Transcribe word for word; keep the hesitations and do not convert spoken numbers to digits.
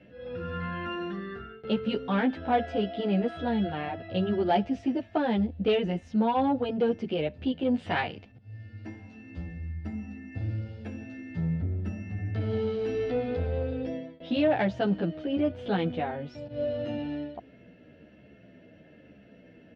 If you aren't partaking in the slime lab and you would like to see the fun, there's a small window to get a peek inside. Here are some completed slime jars.